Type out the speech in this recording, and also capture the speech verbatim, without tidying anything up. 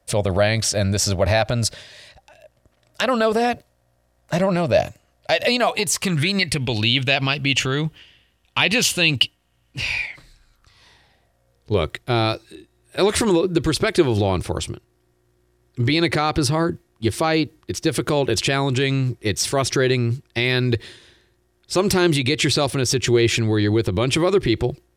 fill the ranks, and this is what happens. I don't know that. I don't know that. I, you know, it's convenient to believe that might be true. I just think... Look, uh, I look from the perspective of law enforcement. Being a cop is hard. You fight. It's difficult. It's challenging. It's frustrating. And sometimes you get yourself in a situation where you're with a bunch of other people